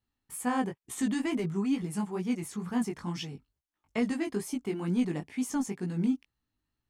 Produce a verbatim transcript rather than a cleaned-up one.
Saad se devait d'éblouir les envoyés des souverains étrangers. Elle devait aussi témoigner de la puissance économique